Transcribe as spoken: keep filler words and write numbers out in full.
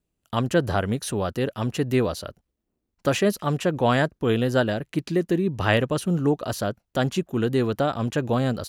आमच्या धार्मीक सुवातेर आमचे देव आसात. तशेंच आमच्या गोंयांत पळयलें जाल्यार कितले तरी भायरपासून लोक आसात, तांची कुलदेवता आमच्या गोंयांत आसता